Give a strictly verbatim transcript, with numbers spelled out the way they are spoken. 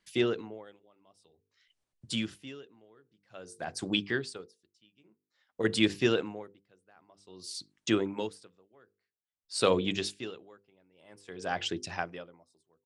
feel it more in one muscle. Do you feel it more because that's weaker, so it's fatiguing? Or do you feel it more because that muscle's doing most of the work, so you just feel it working, and the answer is actually to have the other muscles work